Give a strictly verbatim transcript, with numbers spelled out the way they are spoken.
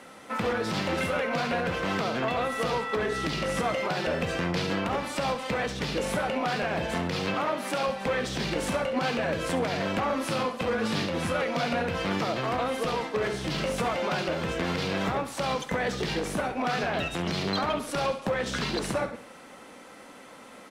Fresh, you suck my nuts. Uh, I'm so fresh, you can suck my nuts. I'm so fresh, you can suck my nuts. I'm so fresh, you can suck my nuts. Swag. I'm so fresh, you can suck my nuts. Uh, I'm so fresh, you can suck my nuts. I'm so fresh, you can suck my nuts. I'm so fresh, you can suck.